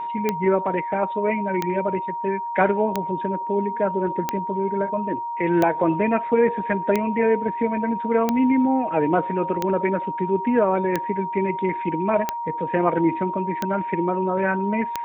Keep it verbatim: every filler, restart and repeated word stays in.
Chile lleva aparejada a su vez inhabilidad para ejercer cargos o funciones públicas durante el tiempo que dure la condena. La condena fue de sesenta y un días de presidio mentalmente superado mínimo, además se le otorgó una pena sustitutiva, vale decir, él tiene que firmar, esto se llama remisión condicional, firmar una vez al mes